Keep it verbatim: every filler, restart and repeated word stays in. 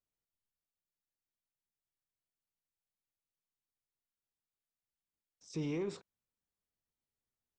Sí, es-